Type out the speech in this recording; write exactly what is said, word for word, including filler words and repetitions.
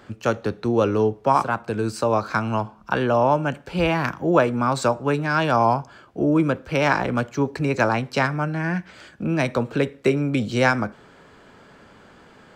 cho từ tua lô bó sạp từ lư sâu à khăn nó alo mệt phe ui máu giọt với ngay ọ ui mệt phe ai mà chua kia cả lánh cha mà ná ngày completing bị ra mà